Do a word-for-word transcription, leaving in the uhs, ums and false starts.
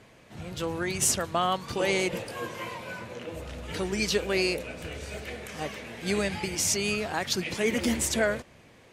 Angel Reese, her mom played collegiately at U M B C. I actually played against her.